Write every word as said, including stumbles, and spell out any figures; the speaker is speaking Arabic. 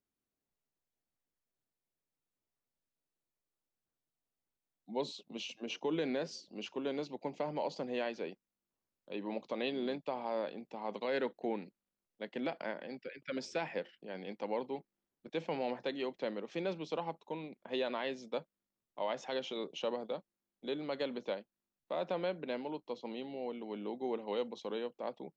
بص، مش مش كل الناس مش كل الناس بتكون فاهمة أصلا هي عايزة إيه. يبقوا مقتنعين إن أنت ه... أنت هتغير الكون. لكن لا، أنت أنت مش ساحر، يعني أنت برضو بتفهم هو محتاج إيه وبتعمله. في ناس بصراحة بتكون هي أنا عايز ده، أو عايز حاجة ش- شبه ده للمجال بتاعي. فتمام، بنعمله التصاميم وال- واللوجو والهوية البصرية بتاعته.